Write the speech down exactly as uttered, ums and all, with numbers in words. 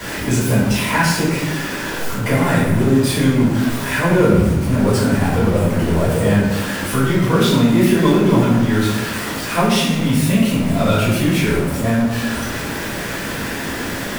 is a fantastic guide really to how to, you know, what's going to happen with one hundred year life. And for you personally, if you're going to live to one hundred years, how should you be thinking about your future? And